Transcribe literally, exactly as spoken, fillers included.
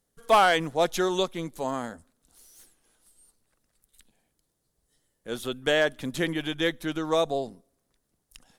find what you're looking for. As the dad continued to dig through the rubble,